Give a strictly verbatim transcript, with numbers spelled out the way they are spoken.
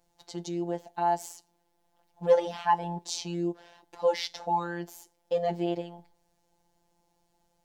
to do with us really having to push towards innovating